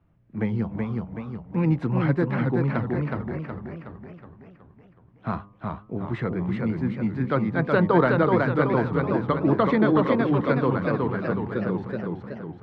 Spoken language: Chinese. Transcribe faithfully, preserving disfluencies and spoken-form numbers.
没有，没有，没有，因为你怎么还在谈国民党？国民党，国民党，国民党，国民党。啊啊！我不晓得，你你这你这到底战斗蓝到底是战斗什么？我到现在我到现在我战斗蓝战斗蓝战斗战斗战斗战斗。